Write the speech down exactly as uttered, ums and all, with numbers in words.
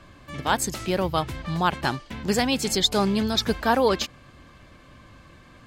двадцать первого марта. Вы заметите, что он немножко короче